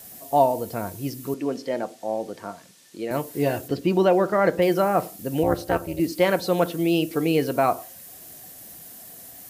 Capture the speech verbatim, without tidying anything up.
all the time. He's doing stand-up all the time, you know? Yeah. Those people that work hard, it pays off. The more stuff you do, stand-up so much for me, for me is about